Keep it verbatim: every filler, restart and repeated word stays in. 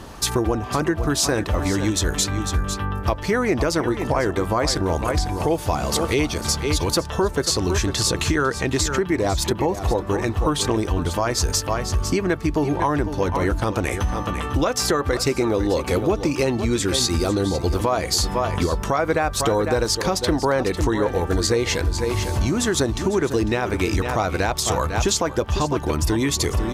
for one hundred percent of your users. Aperion doesn't require device enrollment, profiles, or agents, so it's a perfect solution to secure and distribute apps to both corporate and personally owned devices, even to people who aren't employed by your company. Let's start by taking a look at what the end users see on their mobile device, your private app store that is custom branded for your organization. Users intuitively navigate your private app store, just like the public ones they're used to.